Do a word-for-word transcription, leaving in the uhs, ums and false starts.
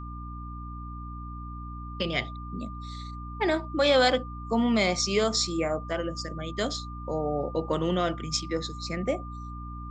Genial, genial. Bueno, voy a ver cómo me decido si adoptar a los hermanitos o, o con uno al principio es suficiente.